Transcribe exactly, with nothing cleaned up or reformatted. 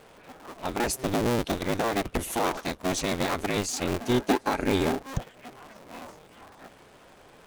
Avreste dovuto gridare più forte, così vi avrei sentiti a Rio.